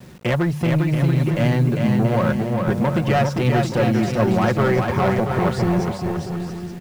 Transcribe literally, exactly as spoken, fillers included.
Everything, everything, everything and, and more. more. With monthly Jazz Standard Studies, a library of powerful courses.